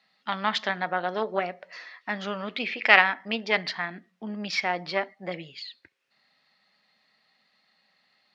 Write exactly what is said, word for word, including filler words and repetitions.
El nostre navegador web ens ho notificarà mitjançant un missatge d'avís.